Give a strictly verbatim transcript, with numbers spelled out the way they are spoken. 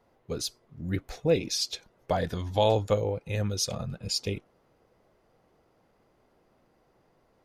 was replaced by the Volvo Amazon estate.